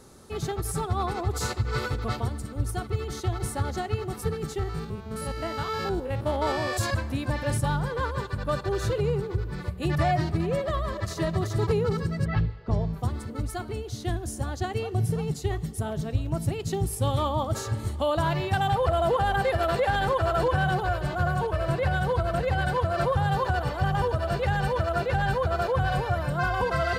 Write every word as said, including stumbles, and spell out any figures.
Pišem so noč, ko fant tvoj zapišem, sažarim od sreče, vidno se premam v rekoč. Ti bom plesala, kot boš želil, in te ljubila, če boš hodil. Ko fant tvoj zapišem, sažarim od sreče, sažarim od sreče vso noč. Olari, olala, olala, olala, olala, olala, olala, olala, olala, olala,